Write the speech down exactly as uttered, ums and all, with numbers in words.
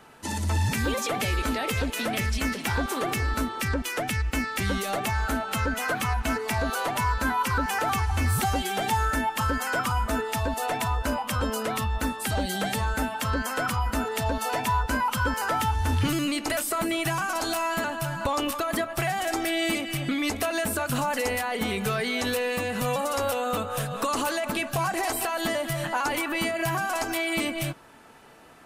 music director engineer बाबू घरे आई गईले हो कहले कि पढ़े साले आई भी रानी